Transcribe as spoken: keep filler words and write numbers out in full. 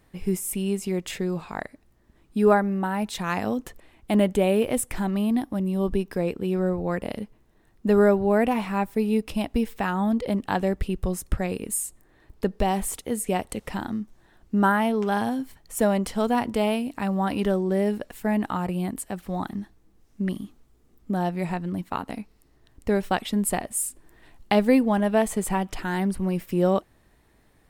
who sees your true heart. You are my child, and a day is coming when you will be greatly rewarded. The reward I have for you can't be found in other people's praise. The best is yet to come. My love, so until that day, I want you to live for an audience of one, me. Love, your Heavenly Father. The reflection says, every one of us has had times when we feel